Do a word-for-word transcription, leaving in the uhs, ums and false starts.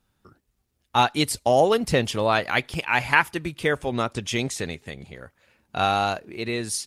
Uh, it's all intentional. I, I can't. I have to be careful not to jinx anything here. Uh, it is